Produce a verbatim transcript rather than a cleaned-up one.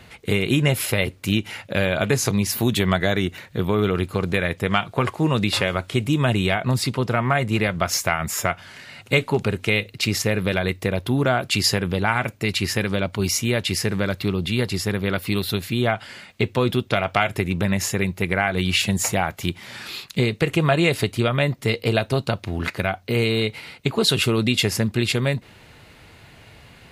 E in effetti, eh, adesso mi sfugge, magari eh, voi ve lo ricorderete, ma qualcuno diceva che di Maria non si potrà mai dire abbastanza. Ecco perché ci serve la letteratura, ci serve l'arte, ci serve la poesia, ci serve la teologia, ci serve la filosofia e poi tutta la parte di benessere integrale, gli scienziati, eh, perché Maria effettivamente è la tota pulcra e, e questo ce lo dice semplicemente